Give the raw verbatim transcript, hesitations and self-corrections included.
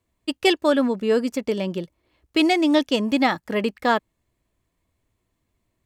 ഒരിക്കൽ പോലും ഉപയോഗിച്ചിട്ടില്ലെങ്കിൽ പിന്നെ നിങ്ങൾക്കെന്തിനാ ക്രെഡിറ്റ് കാർഡ്?